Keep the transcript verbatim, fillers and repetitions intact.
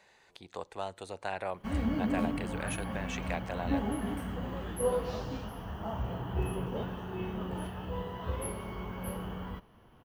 Kitott változatára, mert ellenkező esetben sikertelen lett.